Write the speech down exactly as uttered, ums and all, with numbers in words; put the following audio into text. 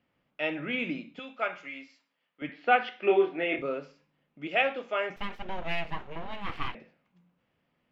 And really, two countries with such close neighbors, we have to find sensible ways of moving ahead.